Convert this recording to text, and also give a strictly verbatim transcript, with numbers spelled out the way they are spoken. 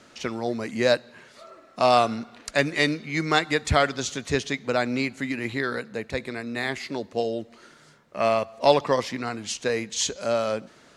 enrollment yet. Um, and, and you might get tired of the statistic, but I need for you to hear it. They've taken a national poll uh, all across the United States. Uh,